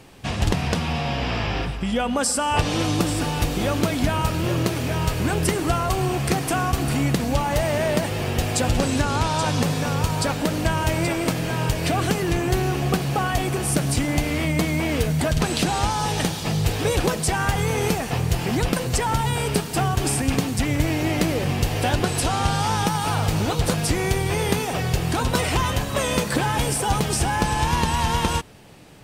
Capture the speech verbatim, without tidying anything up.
อย่ามาซ้ำอย่ามาย้ำเรื่องที่เราแค่ทำผิดไว้จากวันนั้นจากวันไหนขอให้ลืมมันไปกันสักทีเกิดเป็นคนมีหัวใจยังตั้งใจจะทำสิ่งดีแต่มันท้อลงทุกทีก็ไม่เห็นมีใครสงสาร